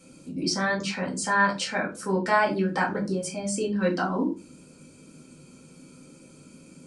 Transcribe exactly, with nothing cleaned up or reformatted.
魚山、長沙、長富街要搭乜嘢車先去到？